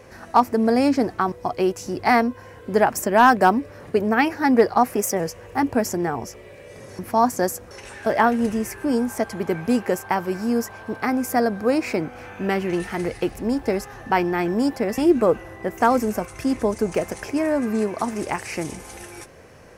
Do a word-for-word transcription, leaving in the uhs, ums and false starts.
Of the Malaysian Army or A T M, Derab Seragam with nine hundred officers and personnel. Forces, a L E D screen said to be the biggest ever used in any celebration, measuring one hundred eight meters by nine meters, enabled the thousands of people to get a clearer view of the action.